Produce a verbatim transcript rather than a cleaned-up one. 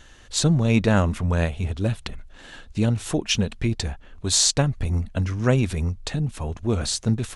Some way down from where he had left him, the unfortunate Peter was stamping and raving tenfold worse than before.